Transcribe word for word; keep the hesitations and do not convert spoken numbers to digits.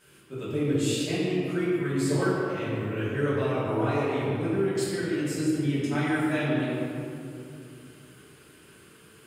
With the famous Shannon Creek Resort, and we're going to hear about a variety of winter experiences for the entire family.